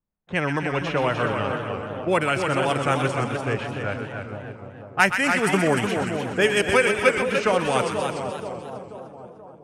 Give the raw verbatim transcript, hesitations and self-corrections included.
Can't remember what show I heard on. Boy, did I spend a lot of time listening to the station today. I think it was the morning show. They, they played a clip of Deshaun Watson.